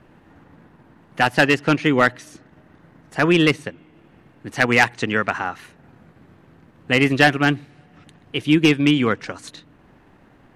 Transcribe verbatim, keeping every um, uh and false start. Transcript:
That's how this country works. It's how we listen. It's how we act on your behalf. Ladies and gentlemen, if you give me your trust,